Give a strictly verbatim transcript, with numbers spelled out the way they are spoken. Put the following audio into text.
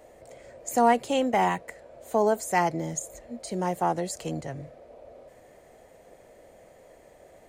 So I came back, full of sadness, to my Father's kingdom.